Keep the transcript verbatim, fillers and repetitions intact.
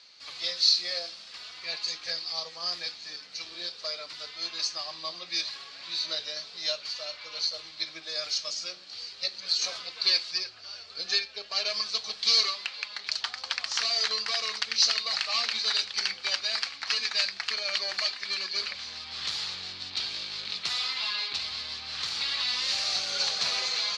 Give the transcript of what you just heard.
Gençliğe gerçekten armağan etti. Cumhuriyet Bayramı'nda böylesine anlamlı bir yüzmede bir yarışta arkadaşlarımın birbiriyle yarışması hepimizi çok mutlu etti. Öncelikle bayramınızı kutluyorum. Sağ olun, var olun. İnşallah daha güzel etkinliklerde yeniden bir arada olmak dileğiyle.